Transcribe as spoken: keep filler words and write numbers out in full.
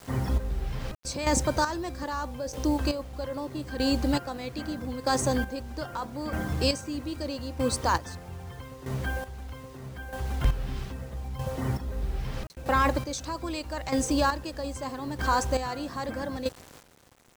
छह अस्पताल में खराब वस्तु के उपकरणों की खरीद में कमेटी की भूमिका संदिग्ध, अब एसीबी करेगी पूछताछ। प्राण प्रतिष्ठा को लेकर एनसीआर के कई शहरों में खास तैयारी, हर घर मने